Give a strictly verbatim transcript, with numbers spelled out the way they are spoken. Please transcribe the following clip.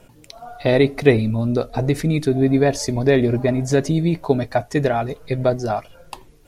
Eric Raymond ha definito i due diversi modelli organizzativi come "cattedrale" e "bazar".